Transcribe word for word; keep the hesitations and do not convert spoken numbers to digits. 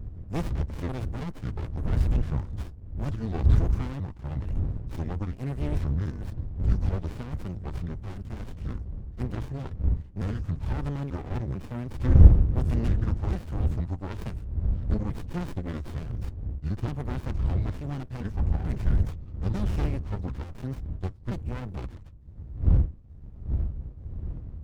This episode is brought to you by Progressive Insurance. Whether you love true crime or comedy, celebrity interviews or news, you call the shots and what's in your podcast too. And guess what? Now you can call them on your auto insurance too, with the negative price tool from Progressive. And it's just the way it sounds. You tell Progressive how much you want to pay for car insurance, and they'll show you coverage options that fit your budget.